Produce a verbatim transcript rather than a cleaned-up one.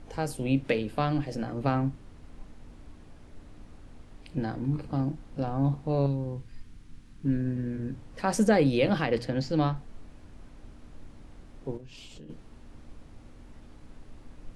它属于北方还是南方？南方。然后，嗯，它是在沿海的城市吗？不是。